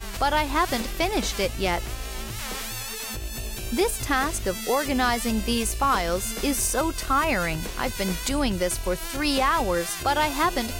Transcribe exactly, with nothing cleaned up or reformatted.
but I haven't finished it yet. This task of organizing these files is so tiring. I've been doing this for three hours, but I haven't